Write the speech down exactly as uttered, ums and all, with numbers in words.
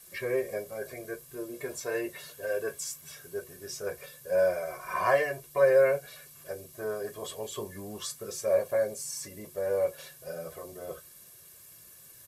Okay, and I think that uh, we can say uh, that's, that it is a uh, high-end player, and uh, it was also used as a reference C D player uh, from the